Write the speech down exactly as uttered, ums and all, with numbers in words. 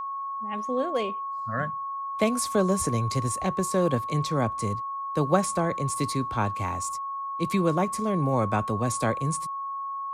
Absolutely. All right. Thanks for listening to this episode of Interrupted, the Westar Institute podcast. If you would like to learn more about the Westar Institute,